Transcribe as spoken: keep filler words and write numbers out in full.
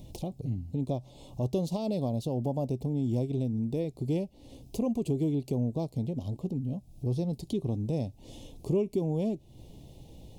않더라고요. 음. 그러니까 어떤 사안에 관해서 오바마 대통령이 이야기를 했는데 그게 트럼프 저격일 경우가 굉장히 많거든요. 요새는 특히 그런데 그럴 경우에